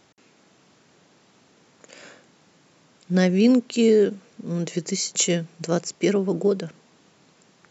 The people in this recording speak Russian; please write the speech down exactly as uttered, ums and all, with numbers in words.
новинки две тысячи двадцать первого года